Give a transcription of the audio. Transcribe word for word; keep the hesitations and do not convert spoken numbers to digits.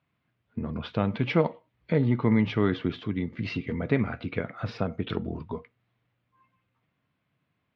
Nonostante ciò, egli cominciò i suoi studi in fisica e matematica a San Pietroburgo.